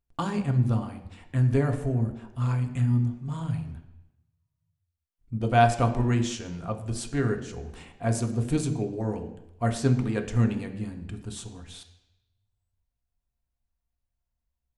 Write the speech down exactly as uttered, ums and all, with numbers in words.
I am thine, and therefore I am mine. The vast operation of the spiritual, as of the physical world, are simply a turning again to the source.